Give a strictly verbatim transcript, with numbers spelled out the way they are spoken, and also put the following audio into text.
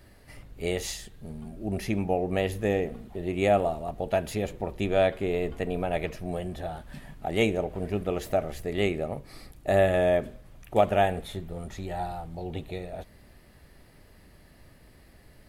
és un símbol més de, jo diria, la, la potència esportiva que tenim en aquests moments a, a Lleida, al conjunt de les Terres de Lleida. No? Eh, quatre anys doncs, ja vol dir que